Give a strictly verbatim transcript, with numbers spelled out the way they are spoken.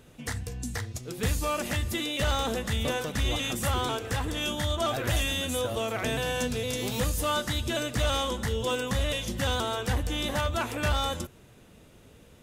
في فرحتي يا هدي البيبان أهلي وربعي نظر عيني ومن صادق القلب والوجدان أهديها بأحلى